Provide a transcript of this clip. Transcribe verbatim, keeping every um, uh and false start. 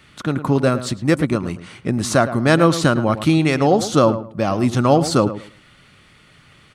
It's going to cool down significantly in the Sacramento, San Joaquin, and also valleys, and also